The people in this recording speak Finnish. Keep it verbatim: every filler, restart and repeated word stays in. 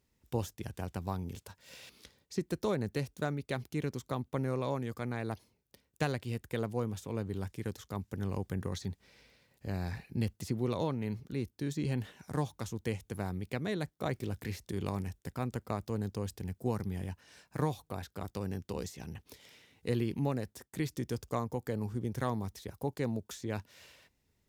postia tältä vangilta. Sitten toinen tehtävä, mikä kirjoituskampanjoilla on, joka näillä tälläkin hetkellä voimassa olevilla kirjoituskampanjoilla Open Doorsin ää, nettisivuilla on, niin liittyy siihen rohkaisutehtävään, mikä meillä kaikilla kristityillä on, että kantakaa toinen toistenne kuormia ja rohkaiskaa toinen toisianne. Eli monet kristityt, jotka on kokenut hyvin traumaattisia kokemuksia,